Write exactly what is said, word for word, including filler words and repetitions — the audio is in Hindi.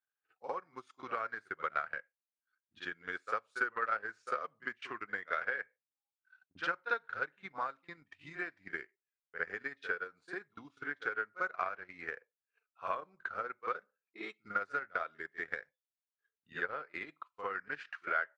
और मुस्कुराने से बना है, जिनमें सबसे बड़ा हिस्सा बिछुड़ने का है। जब तक घर की मालकिन धीरे धीरे पहले चरण से दूसरे चरण पर आ रही है, हम घर पर एक नजर डाल लेते हैं। यह एक फर्निश्ड फ्लैट